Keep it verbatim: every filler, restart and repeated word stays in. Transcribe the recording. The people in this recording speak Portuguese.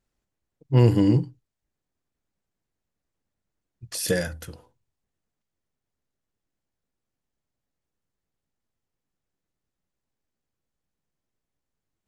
Uhum. Certo.